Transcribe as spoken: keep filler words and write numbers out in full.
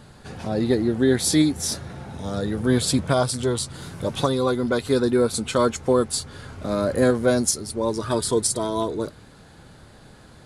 Uh, you get your rear seats, uh, your rear seat passengers. Got plenty of legroom back here. They do have some charge ports, uh, air vents, as well as a household style outlet.